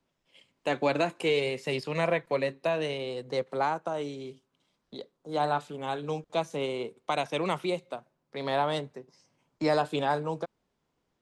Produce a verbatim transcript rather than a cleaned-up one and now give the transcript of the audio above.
¿Te acuerdas que se hizo una recolecta de, de plata y, y, y a la final nunca se, para hacer una fiesta, primeramente, y a la final nunca